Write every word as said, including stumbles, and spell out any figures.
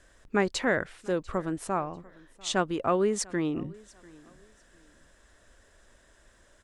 My turf, though Provençal, shall be always green.